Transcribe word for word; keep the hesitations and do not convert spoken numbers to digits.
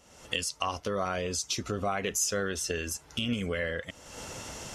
is authorized to provide its services anywhere